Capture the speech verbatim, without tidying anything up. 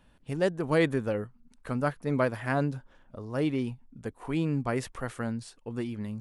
He led the way thither, conducting by the hand a lady, the queen by his preference of the evening.